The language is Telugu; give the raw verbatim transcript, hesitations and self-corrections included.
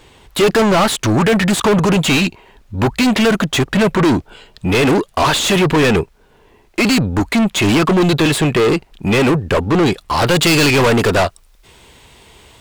ప్రత్యేకంగా స్టూడెంట్ డిస్కౌంట్ గురించి బుకింగ్ క్లర్క్ చెప్పినప్పుడు నేను ఆశ్చర్యపోయాను. ఇది బుకింగ్ చెయ్యకముందు తెలుసుంటే నేను డబ్బును ఆదా చేయగలిగేవాణ్ణి కదా.